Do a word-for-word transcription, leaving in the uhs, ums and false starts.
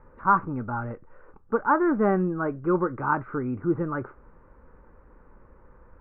talking about it. But other than like Gilbert Gottfried, who's in like